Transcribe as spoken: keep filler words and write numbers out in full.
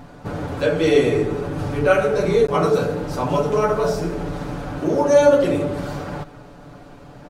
දැන් මේ පිටාටින්දගේ මනස සම්මත වුණාට පස්සේ ඕනෑම කෙනෙක්